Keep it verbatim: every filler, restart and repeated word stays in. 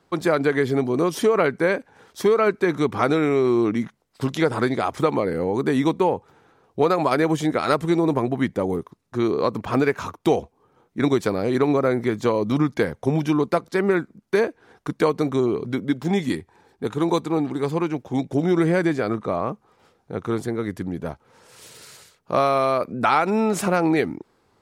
번째 앉아 계시는 분은 수혈할 때 수혈할 때 그 바늘이 굵기가 다르니까 아프단 말이에요. 근데 이것도 워낙 많이 해보시니까 안 아프게 놓는 방법이 있다고. 그 어떤 바늘의 각도 이런 거 있잖아요. 이런 거라는 게 저 누를 때 고무줄로 딱 꿰맬 때 그때 어떤 그 분위기 그런 것들은 우리가 서로 좀 공유를 해야 되지 않을까 그런 생각이 듭니다. 아, 난사랑님